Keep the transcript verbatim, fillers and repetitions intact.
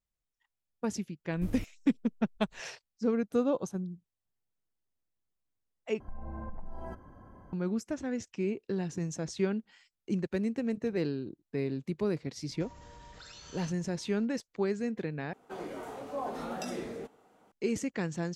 pacificante. Sobre todo, o sea, eh, me gusta, ¿sabes qué? La sensación, independientemente del, del tipo de ejercicio, la sensación después de entrenar, ese cansancio